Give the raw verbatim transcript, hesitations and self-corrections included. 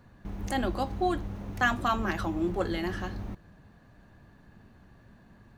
แต่หนูก็พูดตามความหมายของบทเลยนะคะ